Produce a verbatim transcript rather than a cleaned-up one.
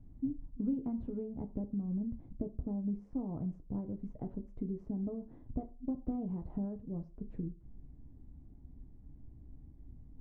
Re-entering at that moment, they plainly saw, in spite of his efforts to dissemble, that what they had heard was the truth.